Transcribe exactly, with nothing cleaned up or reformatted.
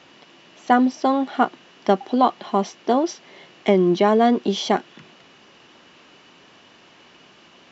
Samsung Hub the Plot Hostels and Jalan Ishak